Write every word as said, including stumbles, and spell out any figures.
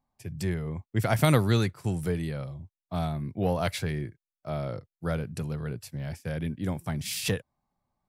to do. We've, I found a really cool video. Um, well, actually, uh, Reddit delivered it to me. I said, I didn't, you don't find shit